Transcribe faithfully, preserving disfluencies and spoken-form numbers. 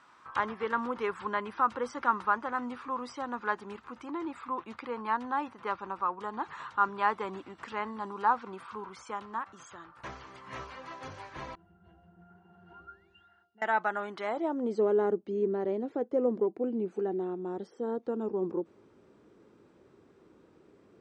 Any ivelamony dia vonany fampiresaka mivantana amin'ny filoha Vladimir Poutine ny filoha Ukrainiana hitadiavana vahaolana amin'ny ady any Ukraine no lavy ny filoha Rosiana izany. Miarabanao indray ary amin'izao alarobia maraina fa telo amby roapolo ny volana marsa taona roa amby roapolo